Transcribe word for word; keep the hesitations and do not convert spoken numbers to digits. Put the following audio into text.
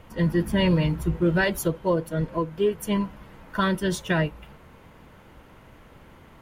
Entertainment to provide support on updating Counter-Strike.